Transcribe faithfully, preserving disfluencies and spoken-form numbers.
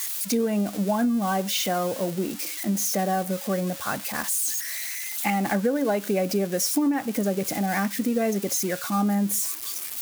doing one live show a week instead of recording the podcasts. And I really like the idea of this format because I get to interact with you guys. I get to see your comments.